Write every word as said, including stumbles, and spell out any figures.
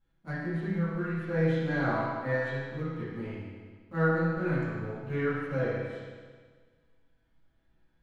I can see her pretty face now as it looked at me, her impenetrable, dear face.